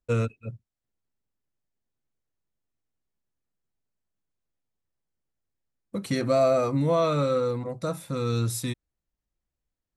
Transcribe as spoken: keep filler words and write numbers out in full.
Euh, ok, bah moi, euh, mon taf, euh, c'est